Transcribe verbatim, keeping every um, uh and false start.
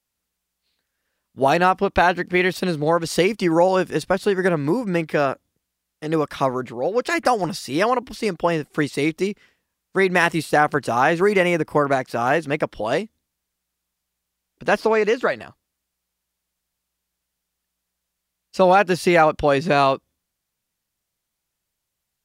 Why not put Patrick Peterson as more of a safety role, if, especially if you're going to move Minkah into a coverage role, which I don't want to see. I want to see him playing free safety. Read Matthew Stafford's eyes. Read any of the quarterback's eyes. Make a play. But that's the way it is right now. So we'll have to see how it plays out.